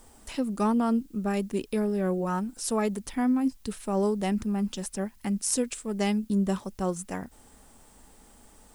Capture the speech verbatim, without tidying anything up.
have gone on by the earlier one, so I determined to follow them to Manchester and search for them in the hotels there.